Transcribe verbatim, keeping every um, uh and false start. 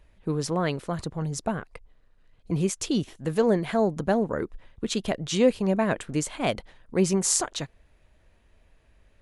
who was lying flat upon his back. In his teeth the villain held the bell rope, which he kept jerking about with his head, raising such a